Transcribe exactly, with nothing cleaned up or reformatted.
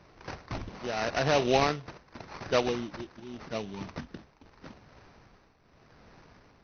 Yeah, I, I have one. That way, we each have one.